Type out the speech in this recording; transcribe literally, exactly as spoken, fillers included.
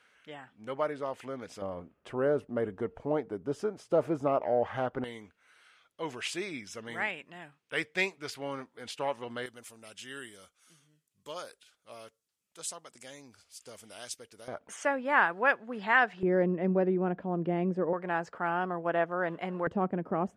Yeah. Nobody's off limits. Uh, Therese made a good point that this stuff is not all happening overseas. I mean, right, no. They think this one in Starkville may have been from Nigeria, mm-hmm. but uh, let's talk about the gang stuff and the aspect of that. So, yeah, what we have here, and, and whether you want to call them gangs or organized crime or whatever, and, and we're talking across